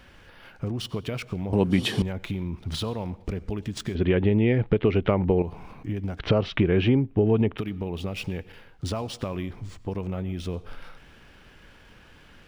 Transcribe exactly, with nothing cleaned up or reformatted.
Rusko ťažko mohlo byť nejakým vzorom pre politické zriadenie, pretože tam bol jednak carský režim, pôvodne, ktorý bol značne zaostalý v porovnaní so